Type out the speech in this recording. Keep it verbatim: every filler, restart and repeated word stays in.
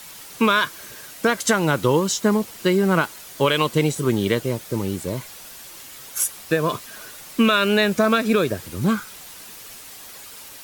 まあタクちゃんがどうしてもって言うなら俺のテニス部に入れてやってもいいぜ。つっても万年玉拾いだけどな。